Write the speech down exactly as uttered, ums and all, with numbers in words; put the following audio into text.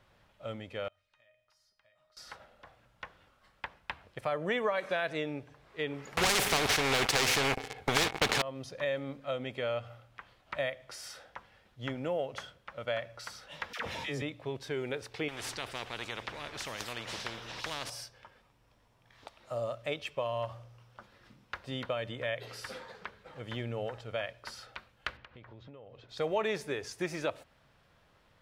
omega x, x. If I rewrite that in, in wave function notation, this becomes m omega x u naught of x is equal to, and let's clean this stuff up, I had to get a, sorry, it's not equal to, plus uh, h bar d by dx of u naught of x equals naught. So what is this? This is a